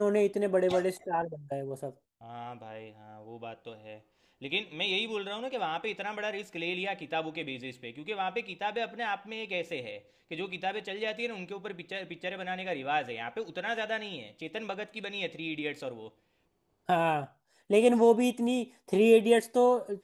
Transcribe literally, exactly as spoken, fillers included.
उन्होंने इतने बड़े बड़े स्टार बन गए वो सब। हाँ भाई, हाँ वो बात तो है। लेकिन मैं यही बोल रहा हूँ ना कि वहाँ पे इतना बड़ा रिस्क ले लिया किताबों के बेसिस पे, क्योंकि वहाँ पे किताबें अपने आप में एक ऐसे है कि जो किताबें चल जाती है ना उनके ऊपर पिक्चर पिक्चरें बनाने का रिवाज है। यहाँ पे उतना ज़्यादा नहीं है। चेतन भगत की बनी है थ्री इडियट्स और वो। हाँ, लेकिन वो भी इतनी, थ्री इडियट्स तो